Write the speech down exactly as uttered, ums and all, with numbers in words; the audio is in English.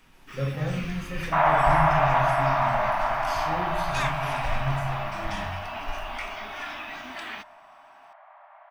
The prominences of the greenhouse impact showed signs of damage from wind.